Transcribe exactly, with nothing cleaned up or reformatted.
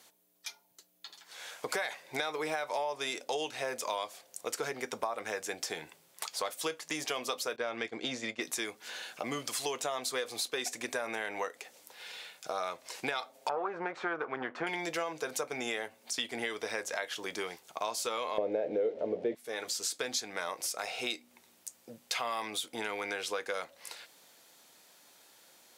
Okay, now that we have all the old heads off, let's go ahead and get the bottom heads in tune. So I flipped these drums upside down, make them easy to get to. I moved the floor tom so we have some space to get down there and work. Uh, now, always make sure that when you're tuning the drum that it's up in the air so you can hear what the head's actually doing. Also, on that note, I'm a big fan of suspension mounts. I hate toms, you know, when there's like a